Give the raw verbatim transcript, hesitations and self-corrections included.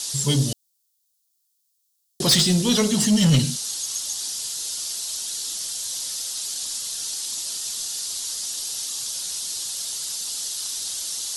foi bom. Assistindo duas horas de um filme ruim.